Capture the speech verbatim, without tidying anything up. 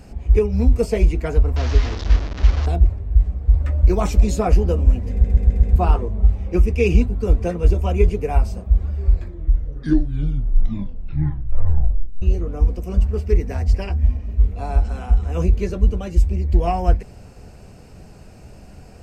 Eu nunca saí de casa para fazer música, sabe? Eu acho que isso ajuda muito. Falo, eu fiquei rico cantando, mas eu faria de graça. Eu nunca. Dinheiro não, eu tô falando de prosperidade, tá? A, a, a, é uma riqueza muito mais espiritual até.